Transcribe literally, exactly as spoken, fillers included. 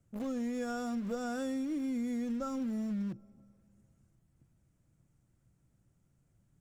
قضي بينهم